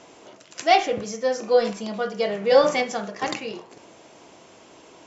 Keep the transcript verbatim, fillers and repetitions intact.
Where should visitors go in Singapore to get a real sense of the country?